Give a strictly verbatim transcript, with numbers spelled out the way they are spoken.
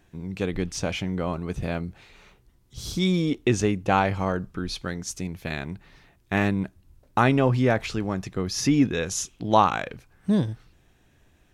and get a good session going with him. He is a diehard Bruce Springsteen fan, and I know he actually went to go see this live. Hmm.